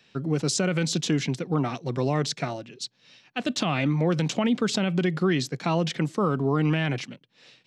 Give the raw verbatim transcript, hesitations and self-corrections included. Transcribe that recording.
with a set of institutions that were not liberal arts colleges. At the time, more than twenty percent of the degrees the college conferred were in management.